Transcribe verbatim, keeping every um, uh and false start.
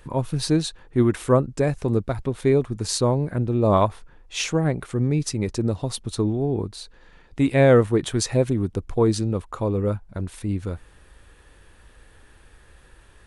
Officers, who would front death on the battlefield with a song and a laugh, shrank from meeting it in the hospital wards, the air of which was heavy with the poison of cholera and fever.